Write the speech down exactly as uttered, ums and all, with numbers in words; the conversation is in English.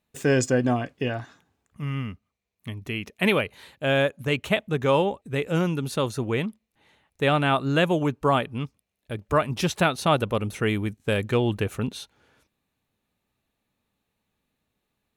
Thursday night, yeah. Mm, indeed. Anyway, uh, they kept the goal. They earned themselves a win. They are now level with Brighton. Uh, Brighton just outside the bottom three with their goal difference.